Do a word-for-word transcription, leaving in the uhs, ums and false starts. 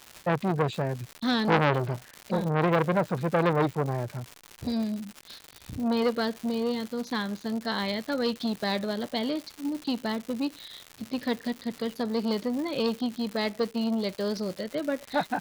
पैंतीस दस शायद हाँ वो मॉडल था। तो हाँ मेरे घर पे ना सबसे पहले वही फोन आया था। हम्म मेरे पास मेरे यहाँ तो सैमसंग का आया था, वही कीपैड वाला। पहले हम लोग कीपैड पे भी कितनी खटखट खटखट सब लिख लेते थे ना, एक ही कीपैड पे तीन लेटर्स होते थे, बट